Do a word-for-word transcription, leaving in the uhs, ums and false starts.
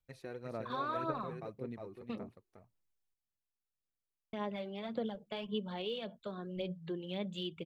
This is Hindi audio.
शेयर का राजा हूँ, मेरे से हाँ। कोई फालतू नहीं बोल सकता। आ जाएंगे ना तो लगता है कि भाई अब तो हमने दुनिया जीत